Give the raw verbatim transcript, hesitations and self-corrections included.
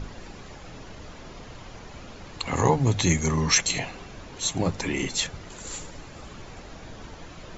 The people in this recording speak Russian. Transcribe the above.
роботы игрушки смотреть.